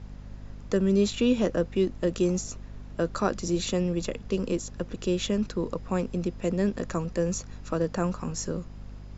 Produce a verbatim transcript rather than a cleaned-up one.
the ministry had appealed against A court decision rejecting its application to appoint independent accountants for the Town Council